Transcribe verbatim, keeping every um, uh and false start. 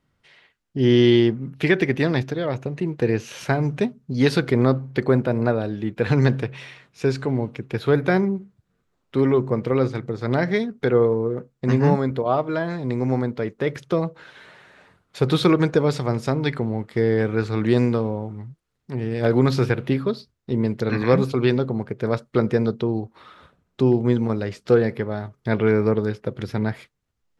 Y fíjate que tiene una historia bastante interesante y eso que no te cuentan nada, literalmente. O sea, es como que te sueltan, tú lo controlas al personaje, pero en ningún Ujú. momento habla, en ningún momento hay texto. O sea, tú solamente vas avanzando y como que resolviendo eh, algunos acertijos y mientras los vas Ujú. resolviendo como que te vas planteando tú, tú mismo la historia que va alrededor de este personaje.